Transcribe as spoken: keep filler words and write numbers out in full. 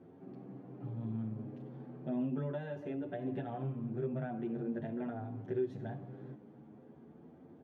உங்களோட சேர்ந்து பயணிக்க நானும் விரும்புகிறேன் அப்படிங்கிறது இந்த டைமில் நான் தெரிவிச்சுக்கிறேன்.